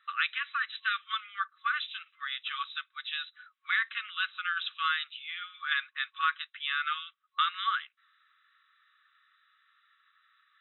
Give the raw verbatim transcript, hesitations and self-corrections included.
I guess I just have one more question for you, Joseph, which is, where can listeners find you and, and Pocket Piano online?